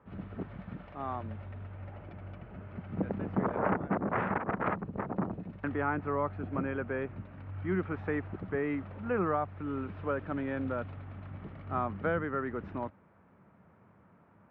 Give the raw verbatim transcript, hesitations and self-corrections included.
Um, and behind the rocks is Manila Bay. Beautiful, safe bay, little rough, little swell coming in, but uh, very, very good snorkel.